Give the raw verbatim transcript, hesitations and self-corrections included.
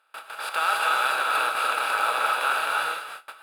star